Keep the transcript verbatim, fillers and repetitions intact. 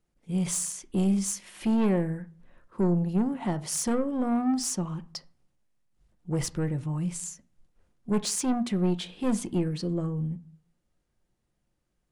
This is Fear, whom you have so long sought, whispered a voice, which seemed to reach his ears alone.